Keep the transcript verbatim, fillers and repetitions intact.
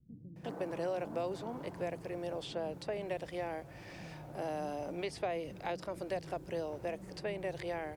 Ik ben er heel erg boos om. Ik werk er inmiddels uh, tweeëndertig jaar. Uh, mits wij uitgaan van dertig april werk ik tweeëndertig jaar.